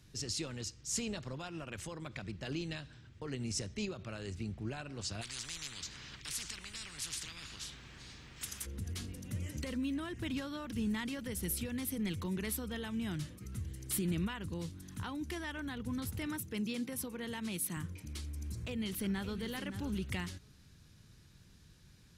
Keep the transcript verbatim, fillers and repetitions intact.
sesiones sin aprobar la reforma capitalina o la iniciativa para desvincular los salarios mínimos. Así terminaron esos trabajos. Terminó el periodo ordinario de sesiones en el Congreso de la Unión. Sin embargo, aún quedaron algunos temas pendientes sobre la mesa. En el Senado de la República,